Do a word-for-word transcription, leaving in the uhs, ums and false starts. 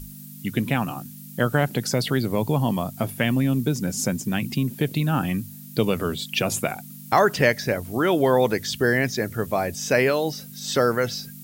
you can count on. Aircraft Accessories of Oklahoma, a family-owned business since nineteen fifty-nine, delivers just that. Our techs have real-world experience and provide sales, service,